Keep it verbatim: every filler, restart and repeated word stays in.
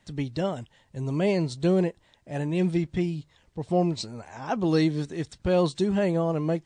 to be done. And the man's doing it at an M V P performance. And I believe if, if the Pels do hang on and make